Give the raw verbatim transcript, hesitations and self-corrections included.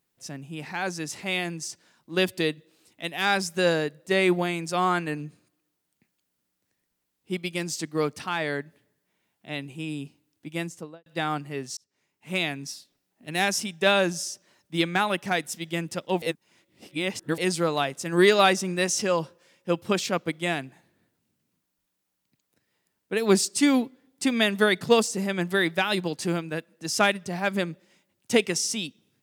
and he has his hands lifted. And as the day wanes on and he begins to grow tired, and he begins to let down his hands. And as he does, the Amalekites begin to over the Israelites. And realizing this, he'll he'll push up again. But it was two, two men very close to him and very valuable to him that decided to have him take a seat